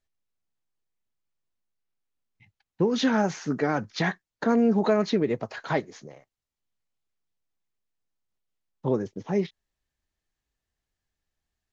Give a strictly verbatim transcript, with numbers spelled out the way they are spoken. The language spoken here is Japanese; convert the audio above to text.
ドジャースが若干他のチームよりやっぱ高いですね。そうですね。最初